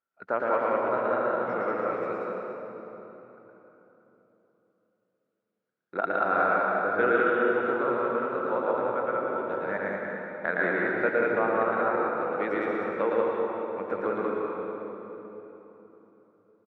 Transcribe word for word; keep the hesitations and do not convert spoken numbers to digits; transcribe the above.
تعرف أنا لأ، ده غير يعني بيحتاج وأنت كل